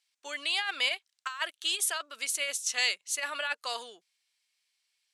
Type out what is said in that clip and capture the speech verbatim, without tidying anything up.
पूर्णियामे आर की सब विशेष छै से हमरा कहू।